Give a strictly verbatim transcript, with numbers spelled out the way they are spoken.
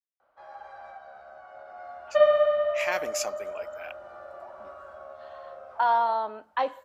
having something like that? Um, I